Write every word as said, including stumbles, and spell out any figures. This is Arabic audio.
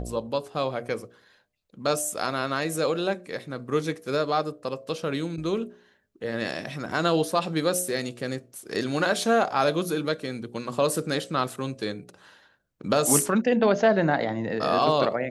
تظبطها وهكذا. بس انا انا عايز اقول لك احنا البروجكت ده بعد ال تلتاشر يوم دول، يعني احنا انا وصاحبي بس، يعني كانت المناقشة على جزء الباك اند، كنا خلاص اتناقشنا على الفرونت اند بس. والفرونت اند هو سهل، إن- يعني دكتور، اه